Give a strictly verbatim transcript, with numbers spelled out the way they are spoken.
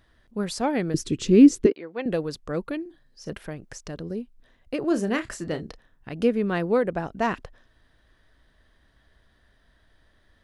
"We're sorry, Mister Chase, that your window was broken," said Frank steadily. "It was an accident. I give you my word about that."